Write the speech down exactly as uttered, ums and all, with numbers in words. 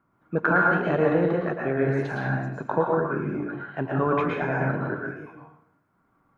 McCarthy edited it at various times the Cork Review and Poetry Island Review.